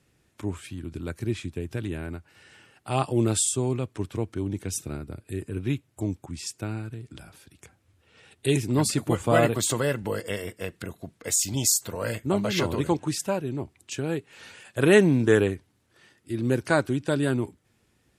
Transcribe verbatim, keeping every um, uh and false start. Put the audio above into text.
profilo della crescita italiana ha una sola, purtroppo e unica strada, è riconquistare l'Africa. E non si può fare. Questo verbo è, è, è, preoccup- è sinistro, eh? No, no, no, riconquistare no, cioè rendere il mercato italiano